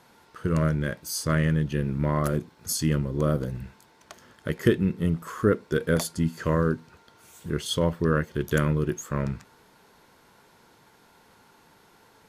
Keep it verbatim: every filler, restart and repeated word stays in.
put on that Cyanogen mod C M eleven. I couldn't encrypt the S D card. There's software I could have downloaded from.